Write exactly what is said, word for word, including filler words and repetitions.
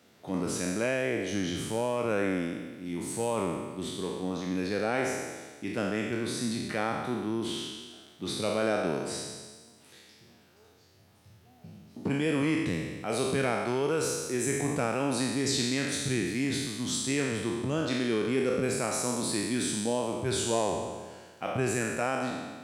quando a Assembleia, Juiz de Fora e, e o Fórum dos PROCONs de Minas Gerais, e também pelo Sindicato dos, dos Trabalhadores. O primeiro item: as operadoras executarão os investimentos previstos nos termos do Plano de Melhoria da Prestação do Serviço Móvel Pessoal, apresentado